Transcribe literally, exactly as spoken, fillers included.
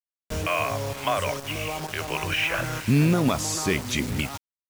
Amarok Evolution. Não aceite mito.